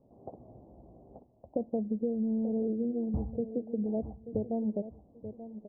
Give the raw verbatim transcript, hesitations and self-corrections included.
Кто победил на Евровидении в две тысячи двадцать первом году?